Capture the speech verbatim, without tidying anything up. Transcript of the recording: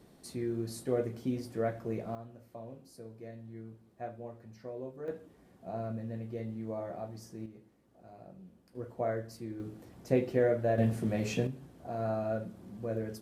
to store the keys directly on the phone. So again, you have more control over it. Um, and then again, you are obviously um, required to take care of that information, uh, whether it's